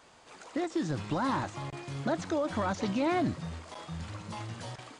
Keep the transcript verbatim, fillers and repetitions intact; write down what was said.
This is a blast. Let's go across again.